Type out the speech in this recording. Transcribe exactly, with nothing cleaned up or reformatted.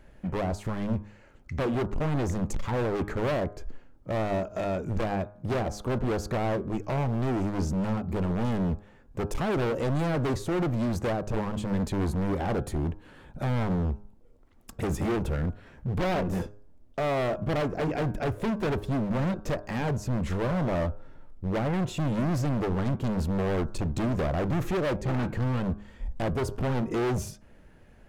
brass ring. But your point is entirely correct, uh, uh, that, yeah, Scorpio Sky, we all knew he was not going to win the title, and yeah, they sort of used that to launch him into his new attitude, um, his heel turn. But uh, but I, I, I think that if you want to add some drama, why aren't you using the rankings more to do that? I do feel like Tony Khan at this point is